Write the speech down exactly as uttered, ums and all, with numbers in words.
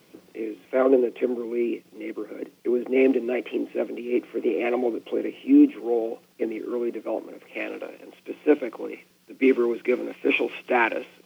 is found in the Timberlea neighborhood. It was named in nineteen seventy-eight for the animal that played a huge role in the early development of Canada, and specifically, the beaver was given official status